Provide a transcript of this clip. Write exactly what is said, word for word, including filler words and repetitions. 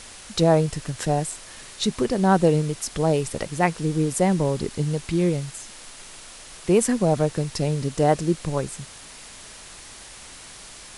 Daring to confess, she put another in its place that exactly resembled it in appearance. This, however, contained a deadly poison.